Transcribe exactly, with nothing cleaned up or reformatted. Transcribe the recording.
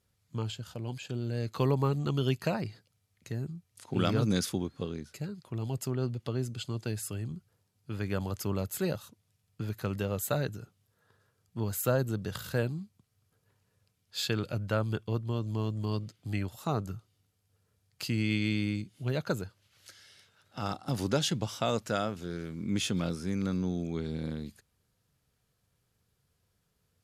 מה שחלום של כל אומן אמריקאי, כן? כולם להיות... נאספו בפריז. כן, כולם רצו להיות בפריז בשנות ה-עשרים, וגם רצו להצליח, וקלדר עשה את זה. והוא עשה את זה בחן של אדם מאוד מאוד מאוד מאוד מיוחד, כי הוא היה כזה. העבודה שבחרת, ומי שמאזין לנו